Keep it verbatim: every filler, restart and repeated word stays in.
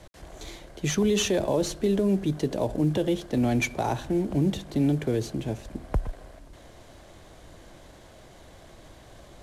Die schulische Ausbildung bietet auch Unterricht der neuen Sprachen und den Naturwissenschaften.